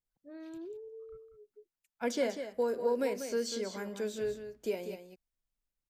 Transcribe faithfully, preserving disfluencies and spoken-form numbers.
嗯，而且我我每次喜欢就是点一